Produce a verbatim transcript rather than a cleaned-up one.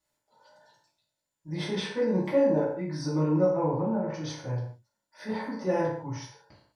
D icacfalen kan i izemren ad awḍen ɣer ucacfal, fiḥel tiɛiṛkuct.